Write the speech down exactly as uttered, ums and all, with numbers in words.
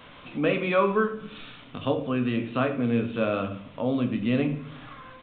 may be over. Hopefully the excitement is uh, only beginning.